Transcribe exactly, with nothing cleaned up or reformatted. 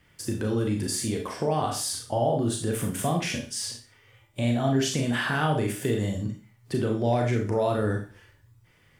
the ability to see across all those different functions and understand how they fit in to the larger, broader